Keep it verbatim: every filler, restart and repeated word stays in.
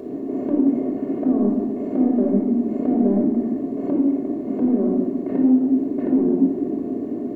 seven seven six zero train two.